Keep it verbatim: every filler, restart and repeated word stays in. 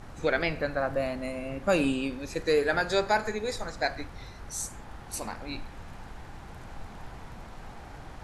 Sicuramente andrà bene. Poi siete, la maggior parte di voi sono esperti. S- Insomma,